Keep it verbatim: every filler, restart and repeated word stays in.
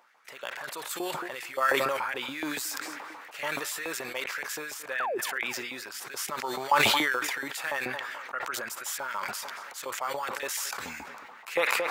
take my pencil tool, and if you already know how to use canvases and matrices, then it's very easy to use this. This number one here through ten represents the sounds. So if I want this kick